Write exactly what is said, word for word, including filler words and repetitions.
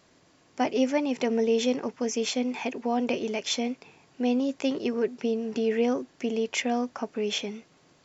but even if the Malaysian opposition had won the election many think IT would been derailed bilateral cooperation